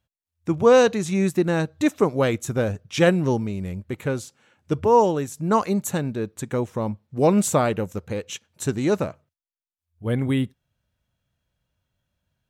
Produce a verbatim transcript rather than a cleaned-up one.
The word is used in a different way to the general meaning because the ball is not intended to go from one side of the pitch to the other. When we